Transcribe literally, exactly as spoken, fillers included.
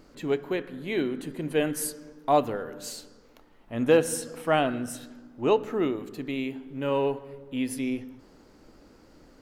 to equip you to convince others. And this, friends, will prove to be no easy